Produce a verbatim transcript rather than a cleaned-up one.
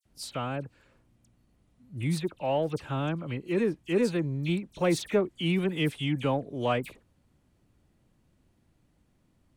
side. Music all the time. I mean, it is it is a neat place to go, even if you don't like